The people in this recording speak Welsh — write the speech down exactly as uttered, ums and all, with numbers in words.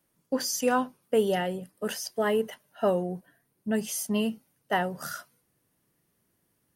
Wsio, beiau, wrthblaid, how, noethni, dewch.